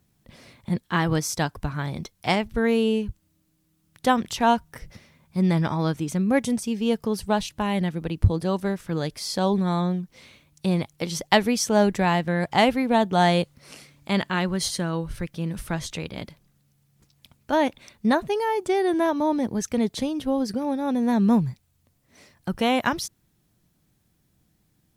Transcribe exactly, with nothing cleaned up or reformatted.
and I was stuck behind every dump truck, and then all of these emergency vehicles rushed by, and everybody pulled over for like so long, and just every slow driver, every red light, and I was so freaking frustrated. But nothing I did in that moment was going to change what was going on in that moment. Okay? I'm st-